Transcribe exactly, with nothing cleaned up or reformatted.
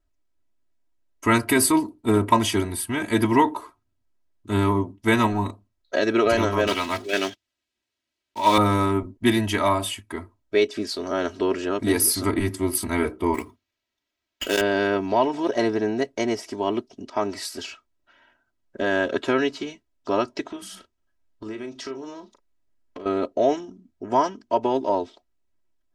Frank Castle e, Punisher'ın ismi. Eddie Brock e, Venom'u Eddie Brock aynen Venom. canlandıran aktör. Venom. A- birinci A şıkkı. Wade Wilson aynen doğru cevap Wade Yes, Wilson. Wade Wilson, evet doğru. Ee, Marvel evreninde en eski varlık hangisidir? Ee, Eternity, Galacticus, Living Tribunal, e, On, One, Above All.